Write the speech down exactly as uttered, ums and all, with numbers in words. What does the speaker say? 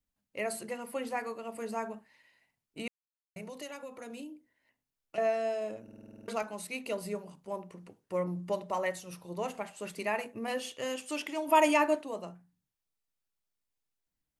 Era só garrafões de água, garrafões de água. Nem vou ter água para mim. Ah, mas lá consegui que eles iam repondo, por, por- pondo paletes nos corredores para as pessoas tirarem, mas as pessoas queriam levar a água toda.